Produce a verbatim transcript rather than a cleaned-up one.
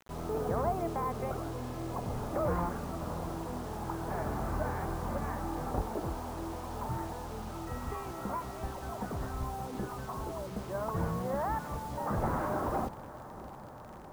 See you later, Patrick.